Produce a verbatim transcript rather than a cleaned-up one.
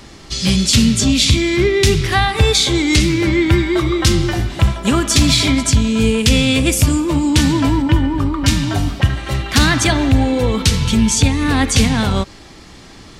恋情几时开始，又几时结束？他叫我停下脚。